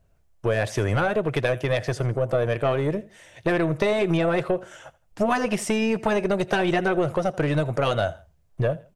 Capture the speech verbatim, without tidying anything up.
Puede haber sido mi madre, porque también tiene acceso a mi cuenta de Mercado Libre. Le pregunté, mi mamá dijo, puede que sí, puede que no, que estaba mirando algunas cosas, pero yo no he comprado nada, ¿ya?